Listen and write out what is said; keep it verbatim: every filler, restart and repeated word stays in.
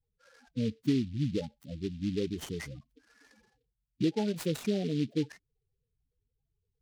un thé bouillant avec du lait de soja. Les conversations ne nous préoccupent